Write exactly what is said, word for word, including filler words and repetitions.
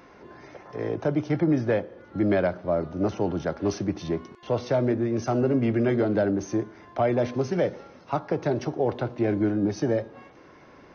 E, tabii ki hepimizde bir merak vardı. Nasıl olacak, nasıl bitecek? Sosyal medyada insanların birbirine göndermesi, paylaşması ve hakikaten çok ortak değer görülmesi ve